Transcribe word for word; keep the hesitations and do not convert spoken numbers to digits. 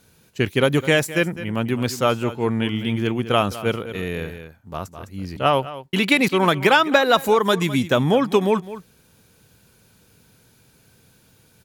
cerchi Radiocaster, mi mandi un messaggio con il link del WeTransfer e basta, easy. Ciao. I licheni sono una gran bella forma di vita, molto molto